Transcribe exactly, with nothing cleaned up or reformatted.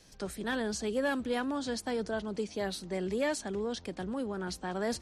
Final. Enseguida ampliamos esta y otras noticias del día. Saludos, ¿qué tal? Muy buenas tardes.